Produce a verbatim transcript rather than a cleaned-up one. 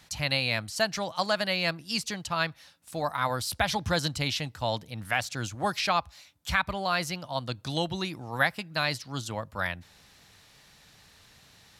ten a m Central, eleven a m Eastern Time for our special presentation called Investors Workshop, Capitalizing on the Globally Recognized Resort Brand.